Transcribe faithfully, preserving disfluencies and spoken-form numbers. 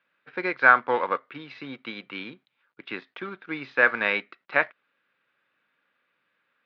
specific example of a P C T D, which is two three seven eight tet